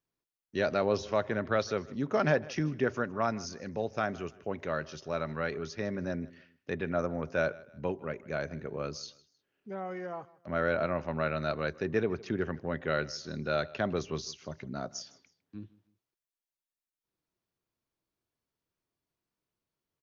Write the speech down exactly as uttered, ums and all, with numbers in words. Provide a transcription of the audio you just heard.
Yeah, that was fucking impressive. UConn had two different runs, and both times it was point guards just let them, right? It was him, and then they did another one with that Boatwright guy, I think it was. No, yeah. Am I right? I don't know if I'm right on that, but they did it with two different point guards, and uh, Kemba's was fucking nuts.